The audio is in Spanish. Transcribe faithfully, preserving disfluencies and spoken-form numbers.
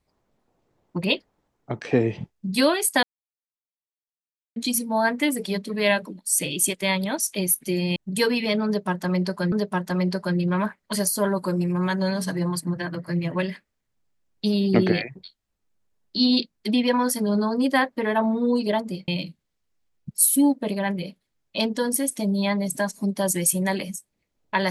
¿Ok? Ok. Yo estaba muchísimo antes de que yo tuviera como seis siete años, este, yo vivía en un departamento con un departamento con mi mamá, o sea, solo con mi mamá, no nos habíamos mudado con mi abuela. Ok. Y, y vivíamos en una unidad, pero era muy grande, eh, súper grande. Entonces tenían estas juntas vecinales.